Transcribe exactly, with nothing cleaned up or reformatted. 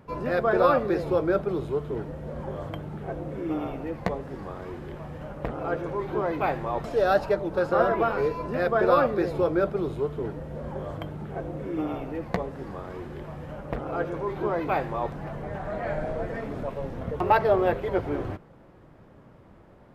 É pela longe, pessoa mesmo, pelos outros. Aqui, nem pode demais. Acho que faz mal. Você acha que acontece nada porque é pela pessoa mesmo, pelos outros. Aqui, nem pode demais. Acho que faz mal. A máquina não é aqui, meu filho?